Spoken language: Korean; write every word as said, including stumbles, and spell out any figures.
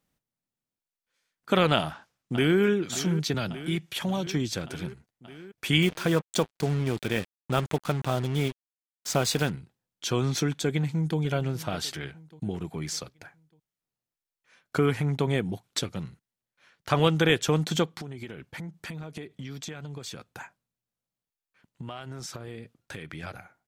그러나 늘 순진한 이 평화주의자들은 비타협적 동료들의 난폭한 반응이 사실은 전술적인 행동이라는 사실을 모르고 있었다. 그 행동의 목적은 당원들의 전투적 분위기를 팽팽하게 유지하는 것이었다. 만사에 대비하라.